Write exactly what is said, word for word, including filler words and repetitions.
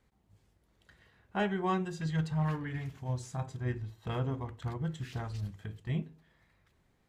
Hi everyone, this is your tarot reading for Saturday the third of October two thousand fifteen.